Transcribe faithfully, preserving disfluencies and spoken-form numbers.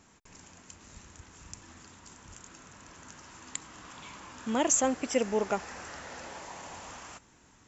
мэр санкт петербурга